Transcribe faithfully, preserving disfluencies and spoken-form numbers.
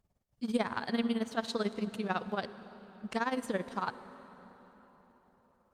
Yeah, and I mean, especially thinking about what guys are taught